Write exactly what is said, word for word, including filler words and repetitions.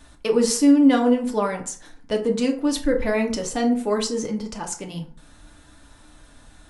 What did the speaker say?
It was soon known in Florence that the Duke was preparing to send forces into Tuscany.